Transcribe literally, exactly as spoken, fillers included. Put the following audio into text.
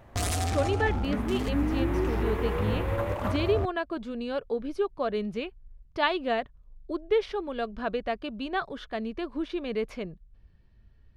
শনিবার Disney MGM স্টুডিওতে গিয়ে জেরি মোনাকো জুনিয়র অভিযোগ করেন যে টাইগার উদ্দেশ্যমূলকভাবে তাকে বিনা উসকানিতে ঘুষি মেরেছেন।